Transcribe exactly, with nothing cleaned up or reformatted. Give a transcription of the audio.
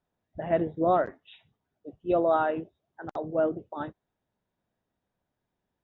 The head is large, with yellow eyes and a well-defined